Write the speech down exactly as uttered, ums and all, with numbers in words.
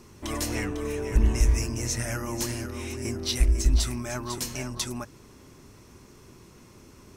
Give him when living is heroin, injecting to marrow into my